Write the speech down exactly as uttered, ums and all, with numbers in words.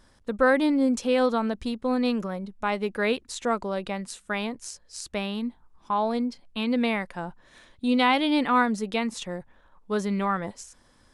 The burden entailed on the people in England by the great struggle against France, Spain, Holland, and America, united in arms against her, was enormous.